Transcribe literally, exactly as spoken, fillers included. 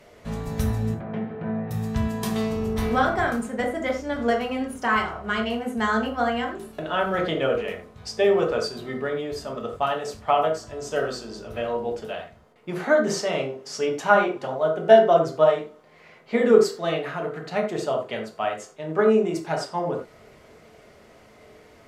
Welcome to this edition of Living in Style. My name is Melanie Williams. And I'm Ricky Nojay. Stay with us as we bring you some of the finest products and services available today. You've heard the saying, sleep tight, don't let the bed bugs bite. Here to explain how to protect yourself against bites and bringing these pests home with